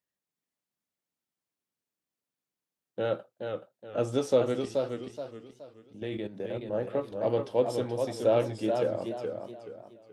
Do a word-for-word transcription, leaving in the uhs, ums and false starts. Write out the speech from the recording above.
Ja, ja, ja. Also das war Also das wirklich war wirklich legendär, legendär, Minecraft, aber Minecraft, trotzdem aber muss ich trotzdem muss sagen, ich sagen, G T A. G T A.